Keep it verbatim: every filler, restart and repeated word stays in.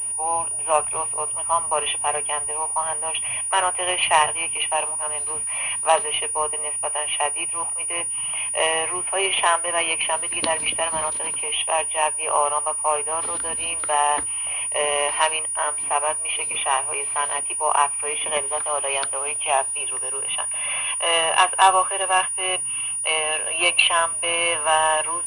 و زاگرس میخوام بارش پراکنده رو خواهند داشت. مناطق شرقی کشورمون هم امروز وزش باد نسبتا شدید رخ میده. روزهای شنبه و یک شنبه دیگه در بیشتر مناطق کشور جوی آرام و پایدار رو داریم و همین هم سبب میشه که شهرهای صنعتی با افزایش غلظت آلاینده‌های جوی روبرو بشن. از اواخر وقت یک شنبه و روز